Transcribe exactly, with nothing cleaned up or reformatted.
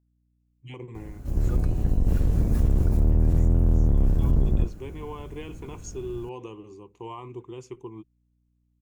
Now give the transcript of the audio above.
غيرنا بالظبط. الدوري الاسباني هو الريال في نفس الوضع بالظبط، هو عنده كلاسيكو